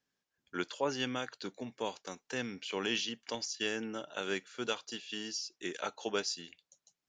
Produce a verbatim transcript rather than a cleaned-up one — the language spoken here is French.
Le troisième acte comporte un thème sur l'Égypte ancienne avec feux d'artifice et acrobaties.